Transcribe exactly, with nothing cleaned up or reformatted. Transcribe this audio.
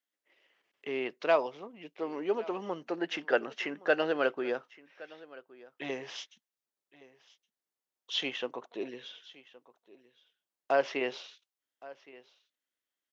Eh, tragos, ¿no? Yo, tomo- yo me tomé un montón de chicanos, chicanos de maracuyá. Es, sí, son cócteles. Así es.